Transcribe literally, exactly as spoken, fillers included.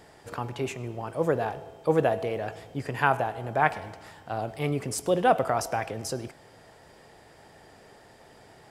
computation you want over that, over that data, you can have that in a backend. Um, and you can split it up across backends so that you